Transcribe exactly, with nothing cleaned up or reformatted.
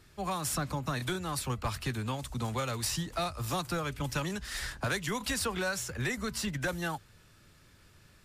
Reims, Saint-Quentin et Denain sur le parquet de Nantes. Coup d'envoi là aussi à vingt heures. Et puis on termine avec du hockey sur glace. Les Gothiques d'Amiens